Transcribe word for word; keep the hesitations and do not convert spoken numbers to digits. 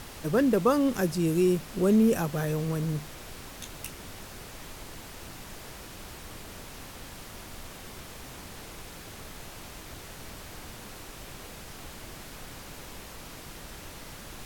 daban-daban a jere wani a bayan wani.